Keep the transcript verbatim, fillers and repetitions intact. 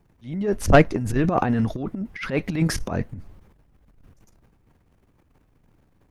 Die Linie zeigt in Silber einen roten Schräglinksbalken.